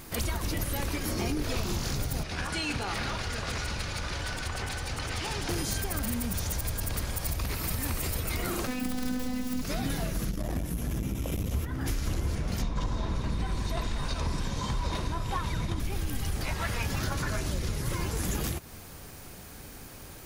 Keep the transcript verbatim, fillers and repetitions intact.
Adaptive circuits engaged. D.Va. Helden sterben nicht.